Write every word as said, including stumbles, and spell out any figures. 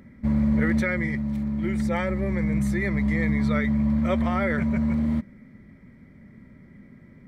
Every time you lose sight of him and then see him again, he's like up higher.